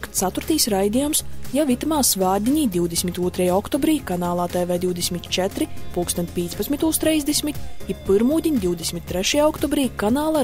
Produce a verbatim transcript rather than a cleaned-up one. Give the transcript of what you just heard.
Ceturtīs raidījums jau itamā svādiņī divdesmit otrajā oktobrī kanālā T V divdesmit četri, pulksten pīcpadsmit treisdesmit, i pyrmūdiņ divdesmit trešajā oktobrī kanālā